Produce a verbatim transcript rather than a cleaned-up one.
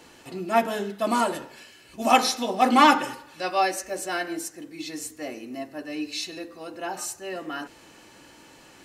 Najbolj tamale, v varstvo armade. Da vojska zanje skrbi že zdaj, ne pa da jih šele ko odrastejo mat.